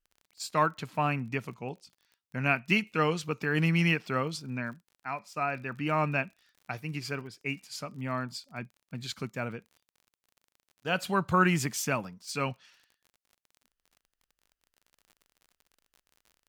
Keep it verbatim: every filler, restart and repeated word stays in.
start to find difficult. They're not deep throws, but they're intermediate throws, and they're outside. They're beyond that. I think he said it was eight to something yards. I, I just clicked out of it. That's where Purdy's excelling. So